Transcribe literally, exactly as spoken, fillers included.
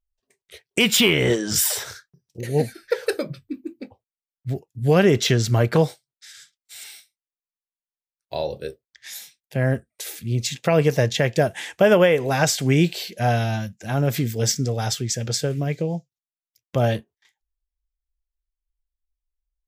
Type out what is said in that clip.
Itches. What itches, Michael? All of it. Fair. You should probably get that checked out. By the way, last week, uh, I don't know if you've listened to last week's episode, Michael, but